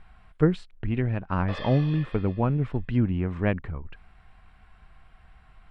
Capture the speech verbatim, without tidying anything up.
First, Peter had eyes only for the wonderful beauty of Redcoat.